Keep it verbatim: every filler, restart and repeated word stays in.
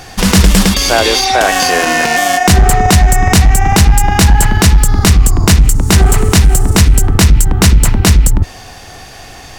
Satisfaction.